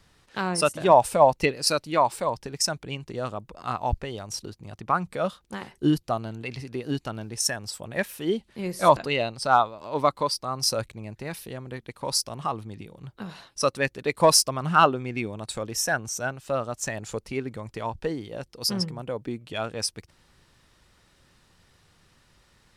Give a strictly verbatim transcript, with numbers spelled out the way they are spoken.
Ah, så, att jag får till, så att jag får till exempel inte göra A P I-anslutningar till banker utan en, utan en licens från F I. Just Återigen, så här, och vad kostar ansökningen till F I? Ja, men det, det kostar en halv miljon. Oh. Så att vet, det kostar man en halv miljon att få licensen för att sen få tillgång till A P I-et och sen mm. ska man då bygga respektive